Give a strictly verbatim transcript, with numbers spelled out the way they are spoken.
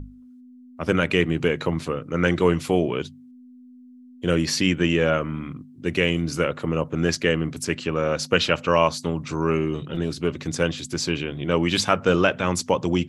I think that gave me a bit of comfort. And then going forward, you know, you see the um, the games that are coming up in this game in particular, especially after Arsenal drew, and it was a bit of a contentious decision. You know, we just had the letdown spot the week